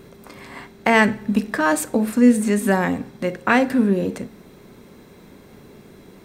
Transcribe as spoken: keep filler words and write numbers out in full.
And because of this design that I created,